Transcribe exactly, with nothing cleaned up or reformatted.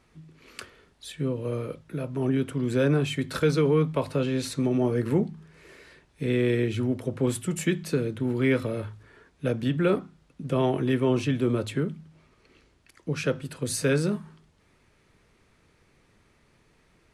sur euh, la banlieue toulousaine. Je suis très heureux de partager ce moment avec vous et je vous propose tout de suite d'ouvrir euh, la Bible dans l'évangile de Matthieu au chapitre seize.